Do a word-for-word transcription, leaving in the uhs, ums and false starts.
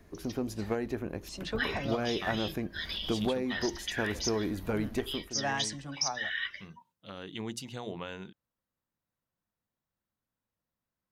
Books and films in a very different way, and I think the way books tell a story is very different from. 祝大家新春快乐。嗯，呃，因为今天我们